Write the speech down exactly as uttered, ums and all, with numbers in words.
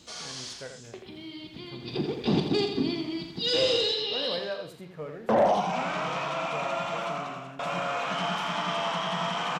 And he's starting to become anyway, that was Decoders.